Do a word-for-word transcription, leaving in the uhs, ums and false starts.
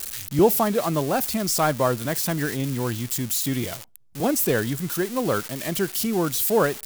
You'll find it on the left-hand sidebar the next time you're in your YouTube studio. Once there, you can create an alert and enter keywords for it